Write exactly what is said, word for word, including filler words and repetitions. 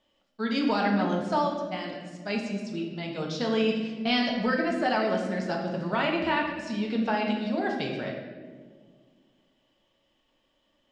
fruity watermelon salt, and spicy sweet mango chili. And we're going to set our listeners up with a variety pack so you can find your favorite.